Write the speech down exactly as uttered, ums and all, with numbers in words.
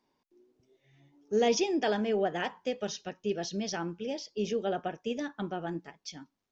La gent de la meua edat té perspectives més àmplies i juga la partida amb avantatge.